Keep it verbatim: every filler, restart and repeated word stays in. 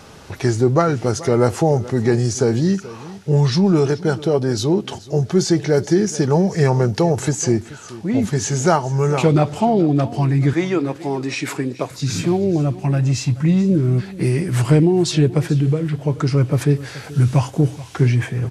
Caisse de balle, parce qu'à la fois on peut gagner sa vie, on joue le répertoire des autres, on peut s'éclater, c'est long, et en même temps on fait ces, oui. on fait ces armes-là. Puis on apprend, on apprend les grilles, on apprend à déchiffrer une partition, on apprend la discipline, et vraiment, si j'avais pas fait de balle, je crois que j'aurais pas fait le parcours que j'ai fait.